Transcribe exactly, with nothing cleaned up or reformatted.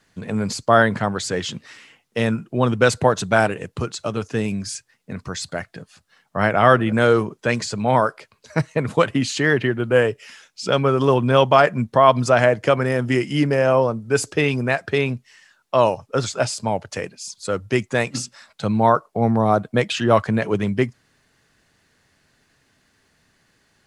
an inspiring conversation. And one of the best parts about it, it puts other things in perspective, right? I already know, thanks to Mark and what he shared here today, some of the little nail biting problems I had coming in via email and this ping and that ping. Oh, that's, that's small potatoes. So big thanks to Mark Ormerod. Make sure y'all connect with him. Big